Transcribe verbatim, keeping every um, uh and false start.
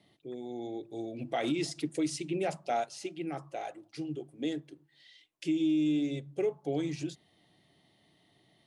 o, um país que foi signatário, signatário de um documento que propõe justamente